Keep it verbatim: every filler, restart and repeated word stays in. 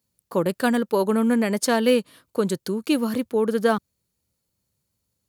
கொடைக்கானல் போகணும்னு நினைச்சாலே கொஞ்சம் தூக்கி வாரி போடுது தான்.